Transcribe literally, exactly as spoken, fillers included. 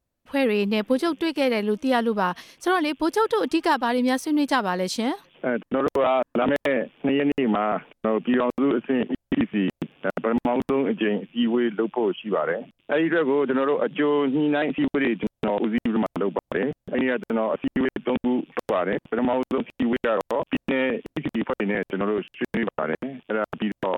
ဖွဲ့တွေနဲ့ဗိုလ်ချုပ်တွေ့ခဲ့တယ်လို့သိရလို့ပါဆိုတော့လေဗိုလ်ချုပ်တို့အဓိကဘာတွေများဆွေးနွေးကြပါလဲရှင်အဲကျွန်တော်တို့ကလာမယ့်နေ့ရက်နေ့မှာကျွန်တော်ပြည်တော်စုအဆင့် E C C ပထမဆုံးအကြိမ်အစည်းအဝေးလုပ်ဖို့ရှိပါတယ်အဲဒီအတွက်ကိုကျွန်တော်တို့အကျိုးညှိနှိုင်းအစည်းအဝေးတွေကျွန်တော်ဦးစီးပြီးမှလုပ်ပါတယ်အဲဒီကကျွန်တော်အစည်းအဝေးသုံးခုလုပ်ပါတယ်ပထမဆုံးအစည်းအဝေးကတော့ပြည်နယ် E C C ဖွဲ့နဲ့ကျွန်တော်တို့ဆွေးနွေးပါတယ်အဲဒါပြီးတော့